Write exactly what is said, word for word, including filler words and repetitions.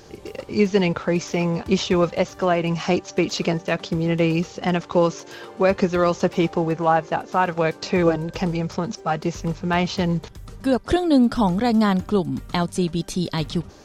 is an increasing issue of escalating hate speech against our communities. And of course, workers are also people with lives outside of work too and can be influenced by disinformation. เกือบครึ่งหนึ่งของแรงงานกลุ่ม แอล จี บี ที ไอ คิว